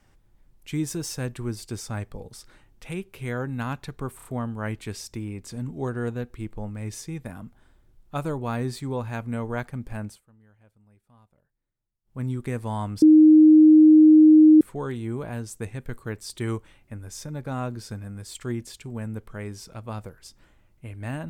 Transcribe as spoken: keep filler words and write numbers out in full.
Jesus said to his disciples, "Take care not to perform righteous deeds in order that people may see them. Otherwise you will have no recompense from your heavenly Father. When you give alms for you, as the hypocrites do in the synagogues and in the streets to win the praise of others." Amen.